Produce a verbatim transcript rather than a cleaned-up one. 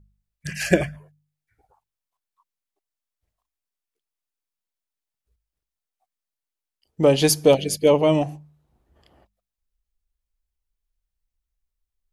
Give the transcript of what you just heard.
Bah j'espère, j'espère vraiment.